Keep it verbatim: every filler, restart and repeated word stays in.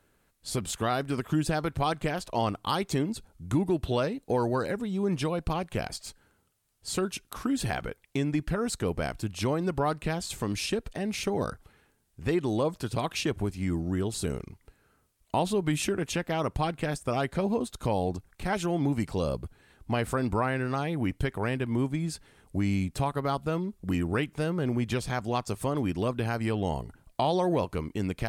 Subscribe to the Cruise Habit Podcast on iTunes, Google Play, or wherever you enjoy podcasts. Search Cruise Habit in the Periscope app to join the broadcasts from ship and shore. They'd love to talk ship with you real soon. Also, be sure to check out a podcast that I co-host called Casual Movie Club. My friend Brian and I, we pick random movies, we talk about them, we rate them, and we just have lots of fun. We'd love to have you along. All are welcome in the